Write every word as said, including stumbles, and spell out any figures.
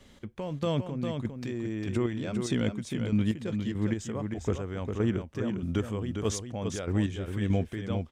Pendant qu'on écoutait Joe Williams, il m'a écouté un auditeur qui voulait savoir pourquoi j'avais employé le terme d'euphorie postprandiale. Oui, j'ai fait mon pédant